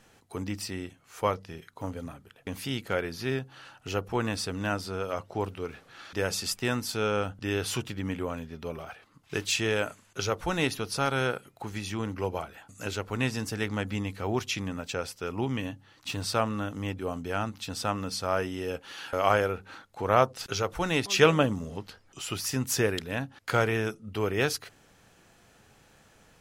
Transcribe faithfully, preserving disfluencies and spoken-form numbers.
condiții foarte convenabile. În fiecare zi, Japonia semnează acorduri de asistență de sute de milioane de dolari. Deci, Japonia este o țară cu viziuni globale. Japonezii înțeleg mai bine ca oricine în această lume ce înseamnă mediul ambient, ce înseamnă să ai aer curat. Japonia cel mai mult susțin țările care doresc